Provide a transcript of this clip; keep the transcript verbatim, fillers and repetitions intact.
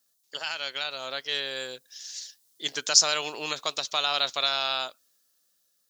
Claro, claro, habrá que intentar saber un- unas cuantas palabras para,